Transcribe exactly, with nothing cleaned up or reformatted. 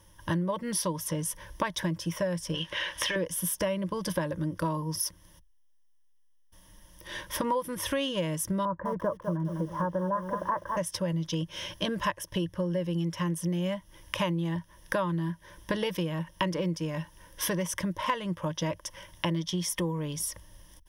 and modern sources by twenty thirty through its Sustainable Development Goals. For more than three years, Marco documented how the lack of access to energy impacts people living in Tanzania, Kenya, Ghana, Bolivia and India for this compelling project, Energy Stories.